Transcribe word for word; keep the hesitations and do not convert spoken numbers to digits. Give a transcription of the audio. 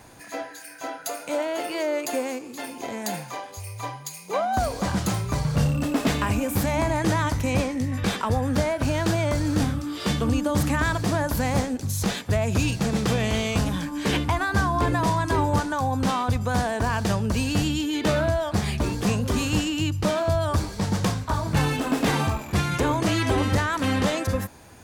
Yeah, yeah, yeah, yeah. Woo! I hear Santa knocking, I won't let him in. Don't need those kind of presents that he can bring. And I know, I know, I know, I know I'm naughty, but I don't need them. He can keep them. Oh, no, no, no. Don't need no diamond rings,